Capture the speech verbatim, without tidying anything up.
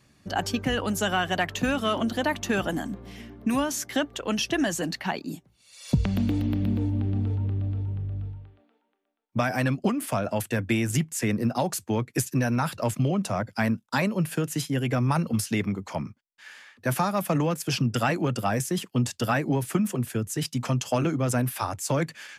Artikel unserer Redakteure und Redakteurinnen. Nur Skript und Stimme sind K I. Bei einem Unfall auf der B siebzehn in Augsburg ist in der Nacht auf Montag ein einundvierzigjähriger Mann ums Leben gekommen. Der Fahrer verlor zwischen drei Uhr dreißig und drei Uhr fünfundvierzig die Kontrolle über sein Fahrzeug,